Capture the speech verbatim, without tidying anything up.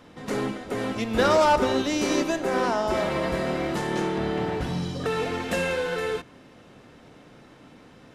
You know I believe it now.